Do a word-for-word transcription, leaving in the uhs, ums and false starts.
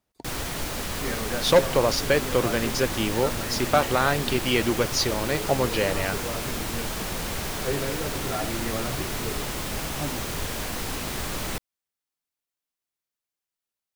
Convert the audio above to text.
Sotto l'aspetto organizzativo si parla anche di educazione omogenea.